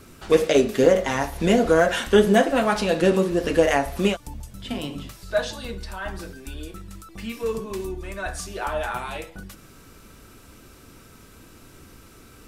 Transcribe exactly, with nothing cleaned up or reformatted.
with a good-ass meal, girl. There's nothing like watching a good movie with a good-ass meal. Change. Especially in times of need, people who may not see eye to eye